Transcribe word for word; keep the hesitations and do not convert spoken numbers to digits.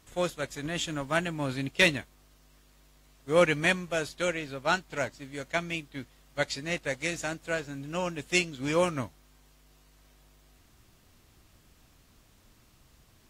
forced vaccination of animals in Kenya. We all remember stories of anthrax. If you're coming to vaccinate against anthrax and know the things we all know.